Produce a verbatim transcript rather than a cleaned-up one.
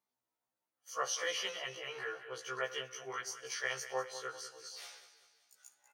Frustration and anger was directed towards the transport services.